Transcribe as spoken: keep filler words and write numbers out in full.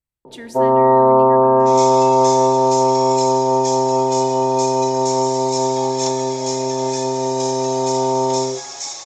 Center nearby.